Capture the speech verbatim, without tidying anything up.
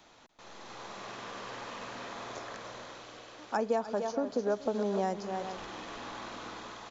а я хочу тебя поменять